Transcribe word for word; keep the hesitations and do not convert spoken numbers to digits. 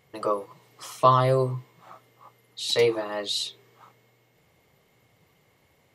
I'm gonna go File, Save As.